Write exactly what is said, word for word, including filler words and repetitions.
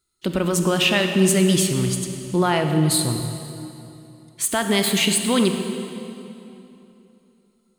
то провозглашают независимость, лая в унисон. Стадное существо не